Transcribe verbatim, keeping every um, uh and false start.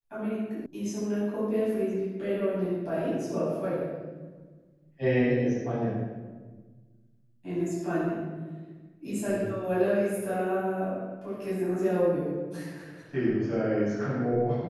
America hizo una copia de Frisbee, pero en el país o afuera, Eh, España. en España, y Sí, saltó a la vista porque es demasiado obvio. sí, o sea, es como